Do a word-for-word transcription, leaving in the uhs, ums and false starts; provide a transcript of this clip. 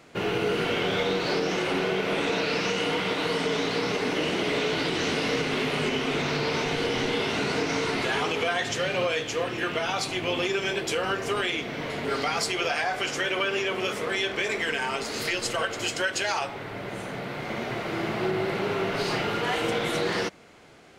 Straightaway, Jordan Grabowski will lead him into turn three. Grabowski with a half a straightaway lead over the three of Binninger now as the field starts to stretch out.